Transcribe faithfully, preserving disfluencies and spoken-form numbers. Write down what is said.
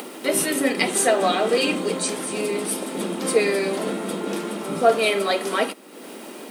This is an X L R lead, which is used to plug in like mic